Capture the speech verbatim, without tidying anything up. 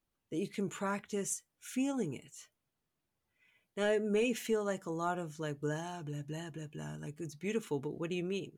that you can practice feeling it. Now, it may feel like a lot of like blah, blah, blah, blah, blah, like it's beautiful, but what do you mean?